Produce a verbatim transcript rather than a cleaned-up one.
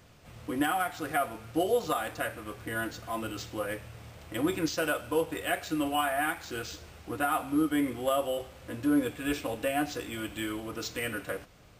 We now actually have a bullseye type of appearance on the display, and we can set up both the X and the Y axis without moving the level and doing the traditional dance that you would do with a standard type.